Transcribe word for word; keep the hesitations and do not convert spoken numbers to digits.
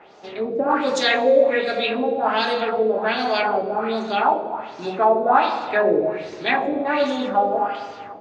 इंसान को चाहिए कि कभी हिम्मत का हारे करके मकाना वार मकामियों का मुकाबला करे। मैं फिर